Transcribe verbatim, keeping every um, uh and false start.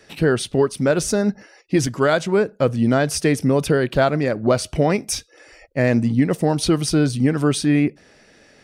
Care Sports Medicine. He is a graduate of the United States Military Academy at West Point and the Uniformed Services University